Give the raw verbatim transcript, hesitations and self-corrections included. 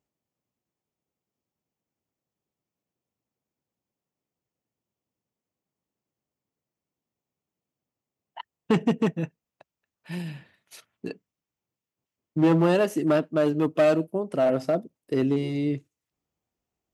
Minha mãe era assim, mas, mas meu pai era o contrário, sabe? Ele